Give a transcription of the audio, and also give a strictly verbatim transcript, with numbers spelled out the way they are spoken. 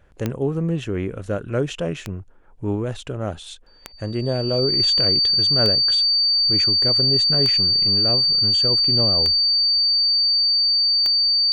then all the misery of that low station will rest on us, and in our low estate as Meleks we shall govern this nation in love and self-denial.